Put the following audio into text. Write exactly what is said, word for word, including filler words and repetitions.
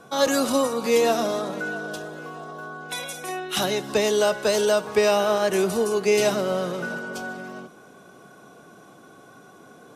प्यार हो गया, हाय पहला पहला प्यार हो गया।